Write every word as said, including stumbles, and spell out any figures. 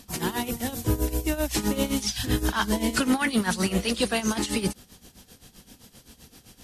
Light up your face. Uh, good morning, Madeline. Thank you very much for your